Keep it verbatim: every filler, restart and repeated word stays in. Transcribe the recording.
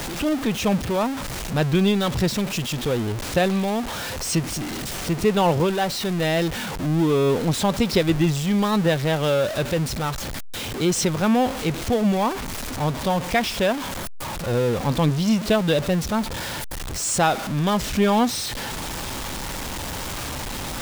Le ton que tu emploies m'a donné une impression que tu tutoyais. Tellement c'était, c'était dans le relationnel où euh, on sentait qu'il y avait des humains derrière euh, Up and Smart. Et c'est vraiment, et pour moi, en tant qu'acheteur, euh, en tant que visiteur de Up and Smart, ça m'influence